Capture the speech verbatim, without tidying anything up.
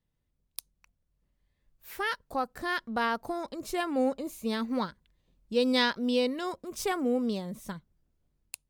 Fa kɔka baako nkyɛmu nsia ho a, yenya mmienu nkyɛmu mmiɛnsa.